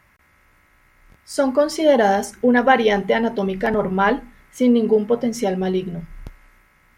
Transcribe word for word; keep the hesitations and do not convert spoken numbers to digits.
Son consideradas una variante anatómica normal sin ningún potencial maligno.